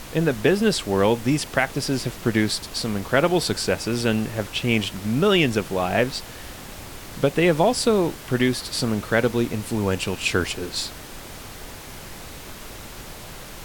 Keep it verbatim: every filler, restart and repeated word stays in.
In the business world, these practices have produced some incredible successes and have changed millions of lives, but they have also produced some incredibly influential churches.